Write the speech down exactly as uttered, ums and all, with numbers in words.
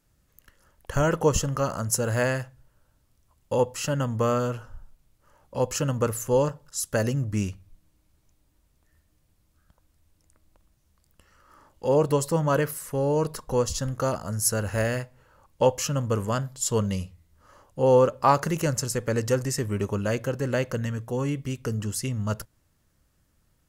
Third question का answer है option number option number four spelling B. और दोस्तों हमारे फोर्थ क्वेश्चन का आंसर है ऑप्शन नंबर वन सोनी। और आखिरी के आंसर से पहले जल्दी से वीडियो को लाइक कर दे। लाइक करने में कोई भी कंजूसी मत